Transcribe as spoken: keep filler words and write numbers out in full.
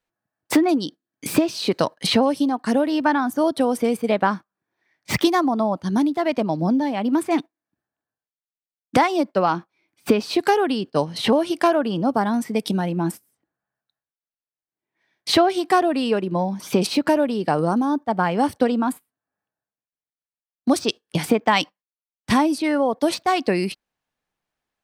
常に摂取と消費のカロリーバランスを調整すれば、好きなものをたまに食べても問題ありません。ダイエットは摂取カロリーと消費カロリーのバランスで決まります。消費カロリーよりも摂取カロリーが上回った場合は太ります。もし痩せたい、体重を落としたいという人